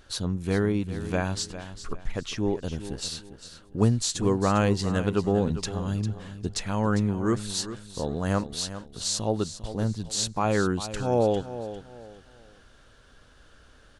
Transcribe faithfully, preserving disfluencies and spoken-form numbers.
some varied, vast, perpetual edifice, whence to arise inevitable in time the towering roofs, the lamps, the solid planted spires, tall,